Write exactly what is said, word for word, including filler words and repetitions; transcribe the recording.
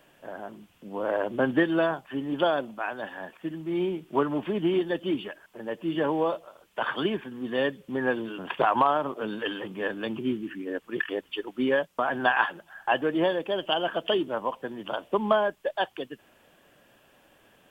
ومانديلا في نضال معناها سلمي، والمفيد هي النتيجة. النتيجة هو تخليص البلاد من الاستعمار الانجليزي في افريقيا الجنوبيه، وان احنا ولهذا كانت علاقه طيبه وقت النضال. ثم تاكدت